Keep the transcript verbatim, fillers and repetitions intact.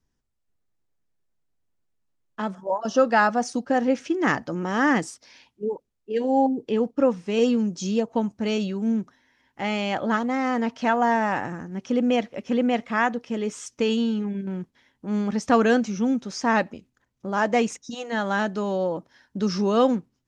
A avó jogava açúcar refinado, mas eu eu eu provei um dia, comprei um, eh, lá na naquela naquele mer aquele mercado que eles têm um um restaurante junto, sabe? Lá da esquina lá do do João.